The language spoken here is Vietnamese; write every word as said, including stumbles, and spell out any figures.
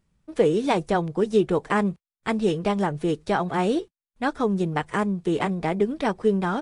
Vĩ là chồng của dì ruột anh, anh hiện đang làm việc cho ông ấy. Nó không nhìn mặt anh vì anh đã đứng ra khuyên nó